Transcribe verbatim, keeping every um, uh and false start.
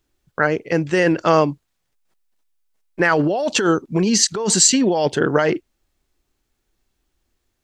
right? And then um, now Walter, when he goes to see Walter, right,